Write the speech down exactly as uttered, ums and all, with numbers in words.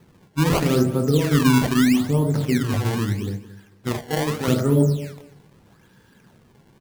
Io sarò il padrone di un primatore infavorevole, la quale terrò